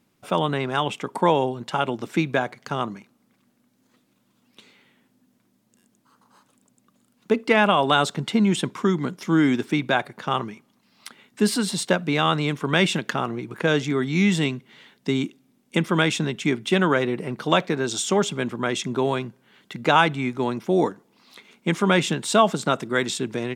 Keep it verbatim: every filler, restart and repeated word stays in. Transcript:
a fellow named Alistair Crowell entitled The Feedback Economy. Big data allows continuous improvement through the feedback economy. This is a step beyond the information economy because you are using the information that you have generated and collected as a source of information going to guide you going forward. Information itself is not the greatest advantage.